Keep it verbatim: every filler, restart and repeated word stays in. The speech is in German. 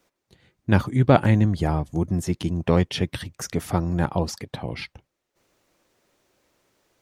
Nach über einem Jahr wurden sie gegen deutsche Kriegsgefangene ausgetauscht.